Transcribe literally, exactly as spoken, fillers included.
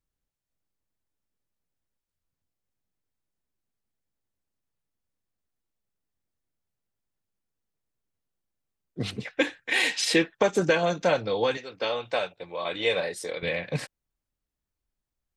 出発ダウンタウンの終わりのダウンタウンってもうありえないですよね。